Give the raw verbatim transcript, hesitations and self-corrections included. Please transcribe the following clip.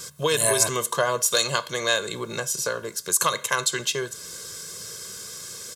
weird yeah. wisdom of crowds thing happening there that you wouldn't necessarily expect. It's kind of counterintuitive.